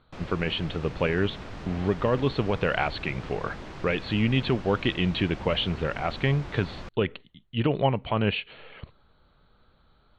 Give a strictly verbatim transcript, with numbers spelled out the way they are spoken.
information to the players, regardless of what they're asking for, right? So you need to work it into the questions they're asking, because like you don't want to punish